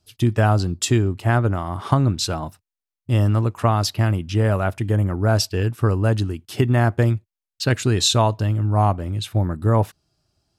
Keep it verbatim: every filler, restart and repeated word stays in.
two thousand two, Kavanaugh hung himself in the La Crosse County Jail after getting arrested for allegedly kidnapping, sexually assaulting, and robbing his former girlfriend.